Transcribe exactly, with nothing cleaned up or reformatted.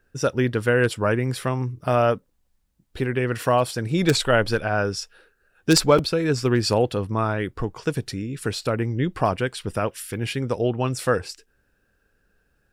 that lead to various writings from uh, Peter David Frost, and he describes it as, "This website is the result of my proclivity for starting new projects without finishing the old ones first."